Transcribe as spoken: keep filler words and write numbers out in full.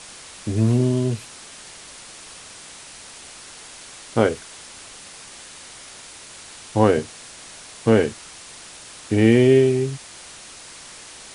うーん。はい。はい。はい。ええ。